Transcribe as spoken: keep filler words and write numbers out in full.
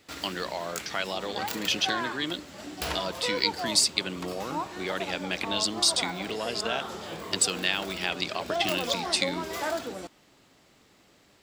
under our trilateral information sharing agreement uh, to increase even more. We already have mechanisms to utilize that, and so now we have the opportunity to